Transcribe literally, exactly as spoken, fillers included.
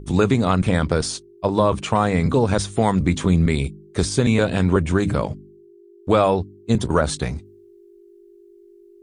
Living on campus, a love triangle has formed between me, Ksenia and Rodrigo. Well, interesting.